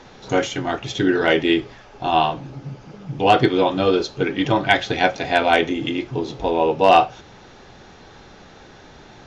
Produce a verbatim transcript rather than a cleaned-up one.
question mark distributor I D. Um, a lot of people don't know this, but you don't actually have to have I D equals blah blah blah.